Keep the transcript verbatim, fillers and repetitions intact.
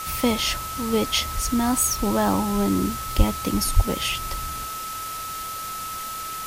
fish which smells well when getting squished.